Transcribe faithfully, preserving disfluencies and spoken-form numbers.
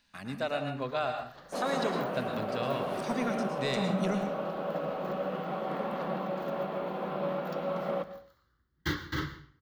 아니다라는 거가 사회적으로 일단 먼저 사회 같은 네. 좀 이런